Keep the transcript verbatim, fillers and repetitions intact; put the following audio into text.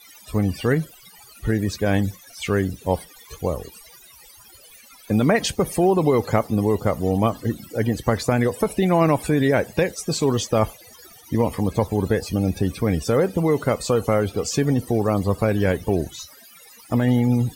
twenty-three. Previous game, three off twelve. In the match before the World Cup, in the World Cup warm-up against Pakistan, he got fifty-nine off thirty-eight. That's the sort of stuff you want from a top-order batsman in T twenty. So at the World Cup so far, he's got seventy-four runs off eighty-eight balls. I mean,